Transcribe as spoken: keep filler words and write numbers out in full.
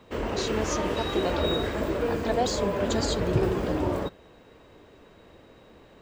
possono essere fatti da chiunque attraverso un processo di captatura.